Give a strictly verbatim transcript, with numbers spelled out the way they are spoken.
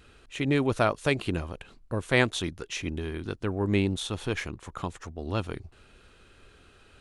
She knew without thinking of it, or fancied that she knew, that there were means sufficient for comfortable living.